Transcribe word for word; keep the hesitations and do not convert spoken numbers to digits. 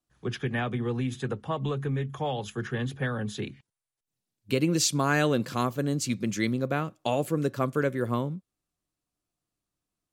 which could now be released to the public amid calls for transparency. Getting the smile and confidence you've been dreaming about, all from the comfort of your home?